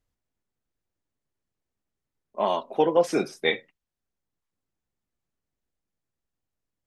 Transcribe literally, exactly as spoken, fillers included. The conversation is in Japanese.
ああ、転がすんですね。